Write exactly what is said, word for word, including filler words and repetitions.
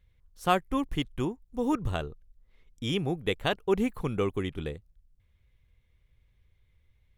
ছাৰ্টটোৰ ফিটটো বহুত ভাল। ই মোক দেখাত অধিক সুন্দৰ কৰি তোলে।